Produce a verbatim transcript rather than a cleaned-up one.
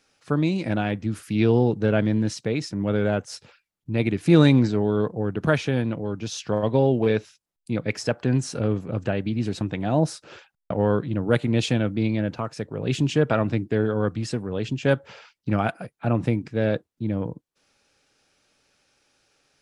for me. And I do feel that I'm in this space, and whether that's negative feelings or, or depression, or just struggle with, you know, acceptance of, of diabetes or something else, or, you know, recognition of being in a toxic relationship. I don't think there, or abusive relationship, you know, I, I don't think that, you know,